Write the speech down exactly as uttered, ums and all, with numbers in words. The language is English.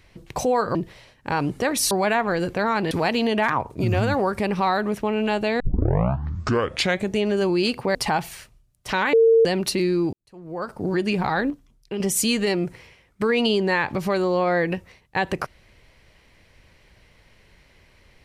core, um, there's or whatever that they're on, is sweating it out. You know, mm-hmm. they're working hard with one another. Good. Check at the end of the week where tough time for them to, to work really hard and to see them bringing that before the Lord at the